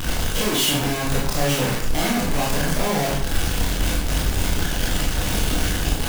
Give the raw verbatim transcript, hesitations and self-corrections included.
It should be the pleasure and the profit of all